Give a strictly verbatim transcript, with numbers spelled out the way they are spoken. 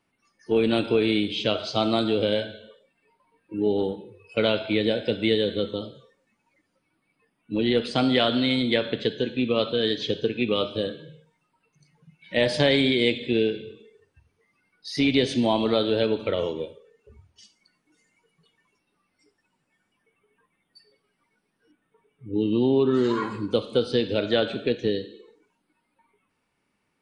कोई ना कोई शाखसाना जो है वो खड़ा किया जा कर दिया जाता था। मुझे अब सन याद नहीं, या पचहत्तर की बात है या छिहत्तर की बात है। ऐसा ही एक सीरियस मामला जो है वो खड़ा हो गया। हुजूर दफ्तर से घर जा चुके थे,